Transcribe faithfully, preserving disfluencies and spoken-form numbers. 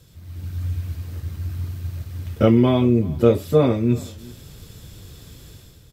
Among the sons